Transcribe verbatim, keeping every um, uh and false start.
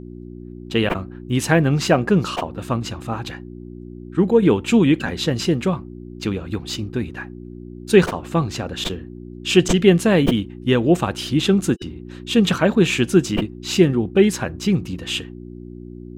这样你才能向更好的方向发展。如果有助于改善现状，就要用心对待。最好放下的事，是即便在意也无法提升自己，甚至还会使自己陷入悲惨境地的事。